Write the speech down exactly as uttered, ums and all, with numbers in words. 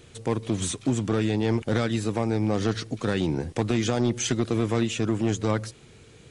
Sportów z uzbrojeniem realizowanym na rzecz Ukrainy. Podejrzani przygotowywali się również do akcji